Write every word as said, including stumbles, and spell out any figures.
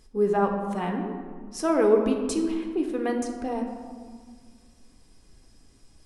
Without them, sorrow would be too heavy for men to bear.